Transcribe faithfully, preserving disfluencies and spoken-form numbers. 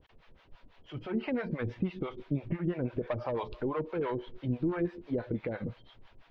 Sus orígenes mestizos incluyen antepasados europeos, hindúes y africanos.